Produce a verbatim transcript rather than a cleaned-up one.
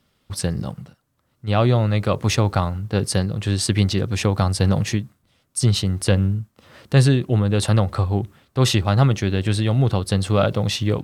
蒸笼的，你要用那个不锈钢的蒸笼，就是食品级的不锈钢蒸笼去进行蒸。但是我们的传统客户都喜欢，他们觉得就是用木头蒸出来的东西有